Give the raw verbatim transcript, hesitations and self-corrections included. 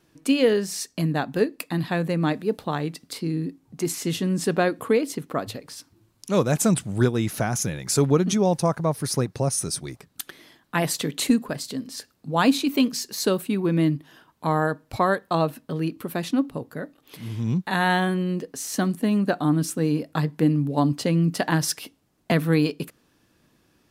ideas in that book and how they might be applied to decisions about creative projects. Oh, that sounds really fascinating. So what did you all talk about for Slate Plus this week? I asked her two questions. Why she thinks so few women are part of elite professional poker, mm-hmm. and something that honestly I've been wanting to ask every